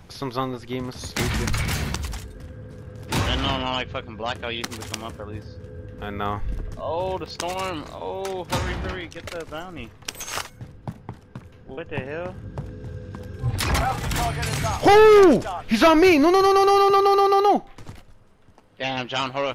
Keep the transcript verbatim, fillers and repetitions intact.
Customs on this game is stupid. I know, not like fucking Blackout, you can pick them up at least. I know. Oh, the storm! Oh, hurry, hurry, get that bounty. What the hell? Oh! He's on me! No, no, no, no, no, no, no, no, no, no! Damn, John, hold on.